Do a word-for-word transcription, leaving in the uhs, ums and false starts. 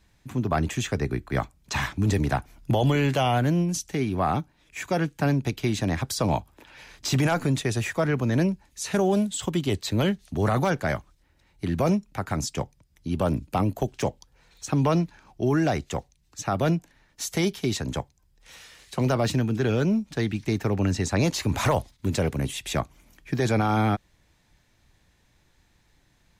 품도 많이 출시가 되고 있고요. 자, 문제입니다. 머물다는 스테이와 휴가를 타는 베케이션의 합성어. 집이나 근처에서 휴가를 보내는 새로운 소비 계층을 뭐라고 할까요? 일 번 바캉스 쪽, 이 번 방콕 쪽, 삼 번 올라이 쪽, 사 번 스테이케이션 쪽. 정답 아시는 분들은 저희 빅데이터로 보는 세상에 지금 바로 문자를 보내주십시오. 휴대전화